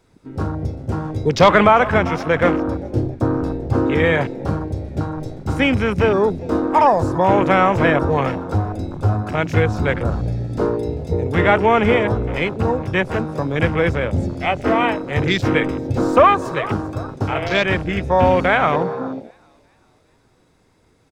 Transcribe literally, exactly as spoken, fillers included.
We're talking about a country slicker. Yeah. Seems as though all small towns have one. Country slicker. And we got one here. Ain't no different from any place else. That's right. And he's slick. So slick. I bet if he fall down,